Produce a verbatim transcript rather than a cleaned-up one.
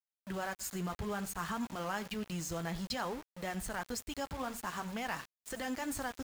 dua ratus lima puluhan saham melaju di zona hijau dan seratus tiga puluhan saham merah, sedangkan seratus